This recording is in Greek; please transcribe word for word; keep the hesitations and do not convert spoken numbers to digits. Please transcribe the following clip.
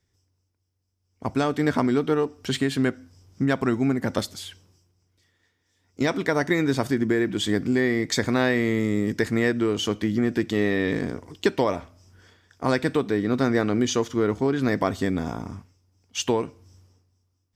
Απλά ότι είναι χαμηλότερο σε σχέση με μια προηγούμενη κατάσταση. Η Apple κατακρίνεται σε αυτή την περίπτωση, γιατί λέει, ξεχνάει τεχνιέντος ότι γίνεται και, και τώρα, αλλά και τότε γινόταν διανομή software χωρίς να υπάρχει ένα store